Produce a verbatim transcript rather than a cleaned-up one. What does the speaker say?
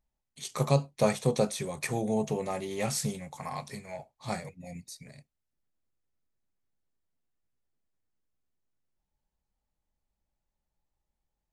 引っかかった人たちは競合となりやすいのかなっていうのは、はい、思いますね。